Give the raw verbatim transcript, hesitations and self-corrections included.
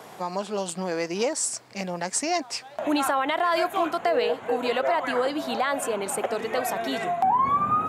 Vamos los nueve diez en un accidente. Unisabanaradio punto t v cubrió el operativo de vigilancia en el sector de Teusaquillo.